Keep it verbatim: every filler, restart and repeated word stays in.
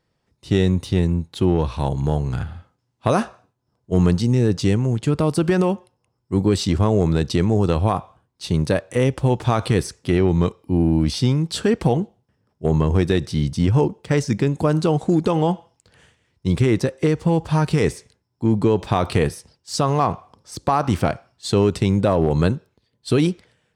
天天做好梦啊。好啦，我们今天的节目就到这边咯。如果喜欢我们的节目的话，请在 Apple Podcast 给我们五星吹捧，我们会在几集后开始跟观众互动哦。你可以在 Apple Podcast、Google Podcast、SoundOn、Spotify 收听到我们，所以